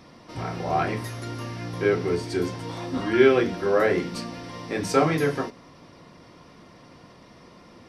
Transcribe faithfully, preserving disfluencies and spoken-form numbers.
my life. It was just really great in so many different